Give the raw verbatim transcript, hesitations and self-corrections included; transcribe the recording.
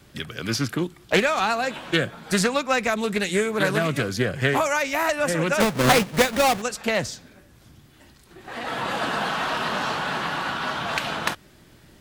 Yeah, man, this is cool. I know, I like Yeah. Does it look like I'm looking at you when yeah, I look now at it does, yeah. Hey. All right, yeah. That's hey, what what's up, man? Hey, go, go up, let's kiss.